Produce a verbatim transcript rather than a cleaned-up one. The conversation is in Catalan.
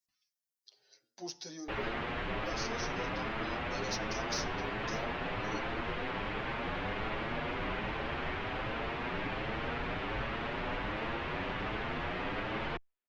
Posteriorment va ser jugar també a l'estança del Camp Nou.